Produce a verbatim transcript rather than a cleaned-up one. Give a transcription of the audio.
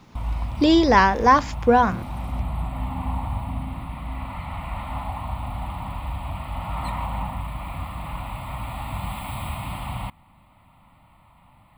Lila loves brown.